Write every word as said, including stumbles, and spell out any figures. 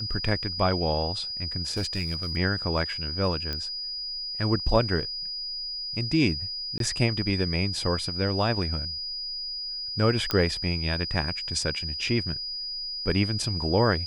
protected by walls and consisting of a mere collection of villages, and would plunder it. Indeed, this came to be the main source of their livelihood. No disgrace being yet attached to such an achievement, but even some glory,